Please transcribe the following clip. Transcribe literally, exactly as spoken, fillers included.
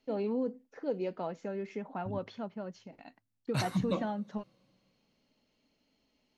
有一幕特别搞笑，就是还我嗯票票权，就把秋香从